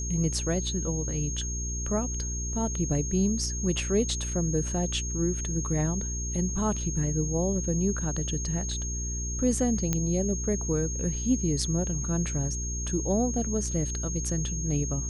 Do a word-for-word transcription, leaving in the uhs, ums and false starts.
in its wretched old age, propped partly by beams which reached from the thatched roof to the ground, and partly by the wall of a new cottage attached, presenting in yellow brickwork a hideous modern contrast to all that was left of its ancient neighbor.